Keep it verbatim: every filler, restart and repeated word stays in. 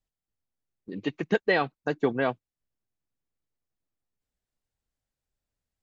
Thích thích thích đấy không, nói chung đấy không?